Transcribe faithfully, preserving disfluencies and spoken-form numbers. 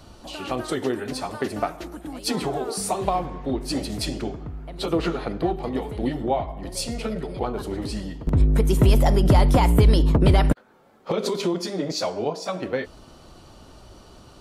史上最贵人墙背景板，进球后桑巴舞步尽情庆祝，这都是很多朋友独一无二与青春有关的足球记忆。和足球精灵小罗相匹配。